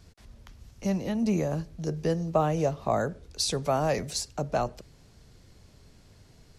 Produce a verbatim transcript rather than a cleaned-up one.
In India, the Binbaya harp survives about the